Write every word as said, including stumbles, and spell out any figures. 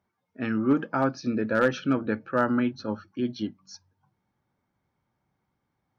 and rode out in the direction of the pyramids of Egypt.